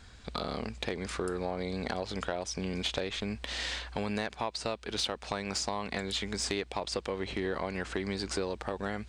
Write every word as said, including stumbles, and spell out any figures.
um, take me for longing, Alison Krauss and Union Station. And when that pops up, it'll start playing the song, and as you can see, it pops up over here on your Free Musiczilla program.